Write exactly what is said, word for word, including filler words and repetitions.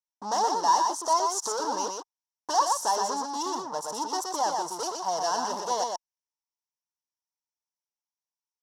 میں life style store میں plus سائزوں کی وسیع دستیابی سے حیران رہ گیا۔